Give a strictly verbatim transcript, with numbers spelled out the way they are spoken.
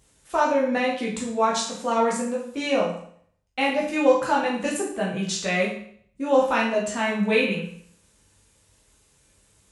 Father meant you to watch the flowers in the field, and if you will come and visit them each day, you will find the time waiting.